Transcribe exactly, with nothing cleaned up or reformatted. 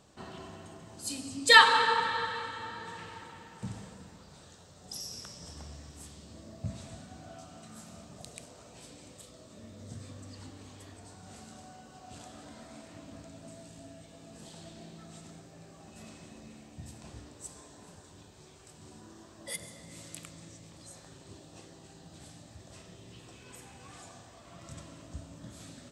시작!